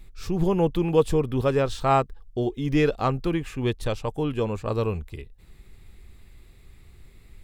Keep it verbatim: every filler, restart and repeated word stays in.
শুভ নতুন বছর দুহাজার সাত ও ঈদের আন্তরিক শুভেচ্ছা সকল জনসাধারণকে।